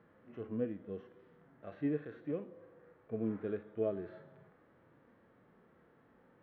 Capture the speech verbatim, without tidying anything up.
muchos méritos, así de gestión como intelectuales.